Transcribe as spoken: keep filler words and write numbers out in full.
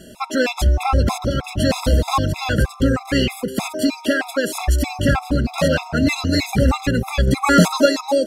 Three, fifteen cap, sixteen cap, wouldn't do it. I need at least one hundred fifty rounds, play a full